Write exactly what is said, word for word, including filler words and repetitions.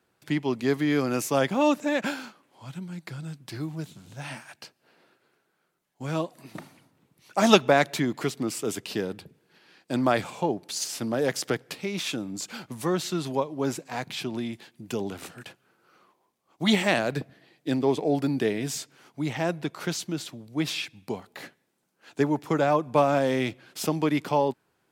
people give you, and it's like, oh, they, what am I going to do with that? Well, I look back to Christmas as a kid and my hopes and my expectations versus what was actually delivered. We had, in those olden days, we had the Christmas wish book. They were put out by somebody called